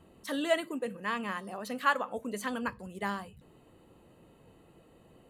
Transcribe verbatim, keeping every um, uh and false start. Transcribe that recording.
ฉันเลื่อนให้คุณเป็นหัวหน้างานแล้วฉันคาดหวังว่าคุณจะชั่งน้ำหนักตรงนี้ได้